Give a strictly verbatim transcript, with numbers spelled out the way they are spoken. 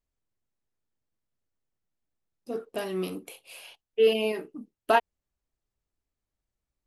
Totalmente. Eh,